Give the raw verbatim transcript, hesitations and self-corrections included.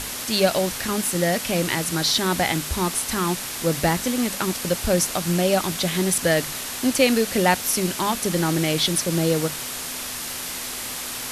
Dear-old councillor came as Mashaba and Parks Tau were battling it out for the post of Mayor of Johannesburg. Mthembu collapsed soon after the nominations for mayor were